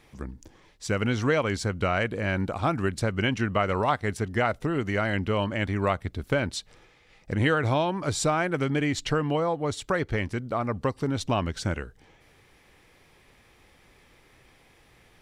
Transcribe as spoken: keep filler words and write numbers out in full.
Seven Israelis have died and hundreds have been injured by the rockets that got through the Iron Dome anti-rocket defense. And here at home, a sign of the Mideast turmoil was spray-painted on a Brooklyn Islamic center.